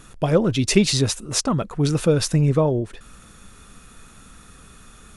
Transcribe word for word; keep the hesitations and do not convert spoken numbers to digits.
Biology teaches us that the stomach was the first thing evolved.